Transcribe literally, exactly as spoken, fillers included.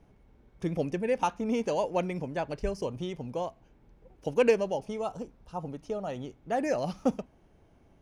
ถึงผมจะไม่ได้พักที่นี่แต่ว่าวันนึงผมอยากมาเที่ยวสวนพี่ผมก็ผมก็เดินมาบอกพี่ว่าเฮ้ยพาผมไปเที่ยวหน่อยอย่างงี้ได้ด้วยเหรอ